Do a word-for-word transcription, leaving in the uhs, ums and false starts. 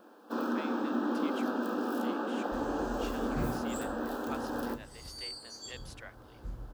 trained teacher for each children seated, possibly that they state them abstractly.